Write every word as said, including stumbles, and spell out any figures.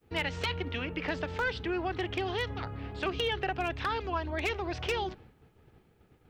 had a second Dewey because the first Dewey wanted to kill Hitler. So he ended up on a timeline where Hitler was killed